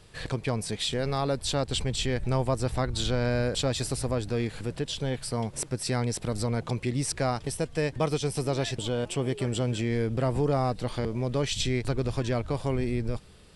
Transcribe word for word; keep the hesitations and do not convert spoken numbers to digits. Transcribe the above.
kąpiących się, no ale trzeba też mieć na uwadze fakt, że trzeba się stosować do ich wytycznych, są specjalnie sprawdzone kąpieliska. Niestety bardzo często zdarza się, że człowiekiem rządzi brawura, trochę młodości, do tego dochodzi alkohol i do